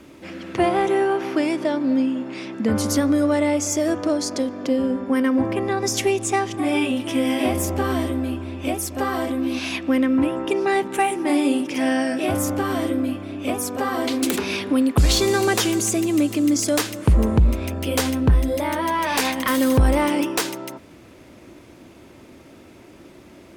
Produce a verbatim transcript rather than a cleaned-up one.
Better off without me. Don't you tell me what I'm supposed to do when I'm walking on the streets half naked. It's part of me, it's part of me. When I'm making my brain makeup, it's part of me, it's part of me. When you're crushing all my dreams and you're making me so full, get out of my life. I know what I